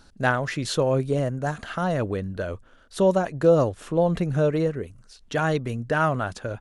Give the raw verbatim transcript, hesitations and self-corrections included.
Now she saw again that higher window, saw that girl flaunting her earrings, jibing down at her,